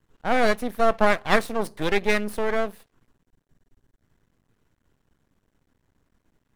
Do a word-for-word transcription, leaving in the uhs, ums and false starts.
I don't know, that team fell apart. Arsenal's good again, sort of.